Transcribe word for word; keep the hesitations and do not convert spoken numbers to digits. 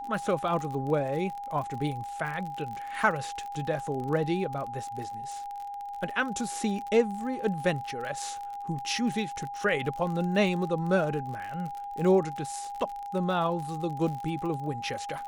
myself out of the way, after being fagged and harassed to death already about this business, and am to see every adventuress who chooses to trade upon the name of the murdered man in order to stop the mouths of the good people of Winchester.